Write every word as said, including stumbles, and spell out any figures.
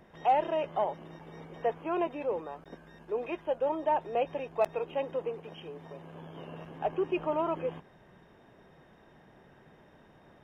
R O, stazione di Roma, lunghezza d'onda metri quattrocentoventicinque. A tutti coloro che